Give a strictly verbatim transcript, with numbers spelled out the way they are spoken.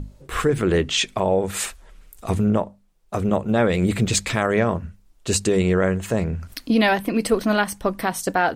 privilege of of not of not knowing. You can just carry on, just doing your own thing. You know, I think we talked on the last podcast about